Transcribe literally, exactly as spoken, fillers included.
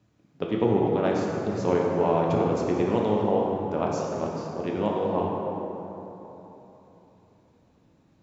The people who organize, eh, sorry, who are in charge of the space, they do not know how the art scene runs, or they do not know how